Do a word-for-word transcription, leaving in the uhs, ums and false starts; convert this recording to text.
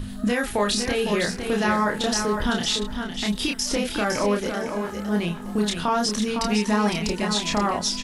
Therefore stay here, for thou art justly punished, and keep safeguard over the money which caused thee to be valiant against Charles.